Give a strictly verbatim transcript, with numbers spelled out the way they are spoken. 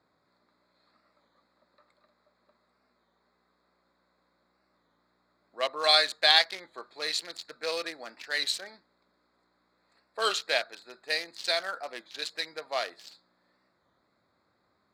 Rubberized backing for placement stability when tracing. First step is to obtain center of existing device.